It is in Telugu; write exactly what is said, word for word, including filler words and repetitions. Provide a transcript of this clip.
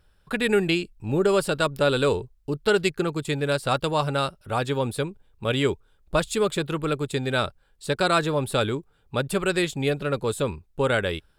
ఒకటి నుండి మూడవ శతాబ్దాలలో ఉత్తర దిక్కనుకు చెందిన శాతవాహన రాజవంశం మరియు పశ్చిమ క్షత్రపులకు చెందిన శక రాజవంశాలు మధ్యప్రదేశ్ నియంత్రణ కోసం పోరాడాయి.